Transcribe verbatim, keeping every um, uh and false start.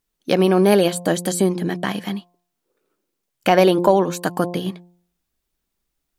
ja minun neljästoista syntymäpäiväni. Kävelin koulusta kotiin.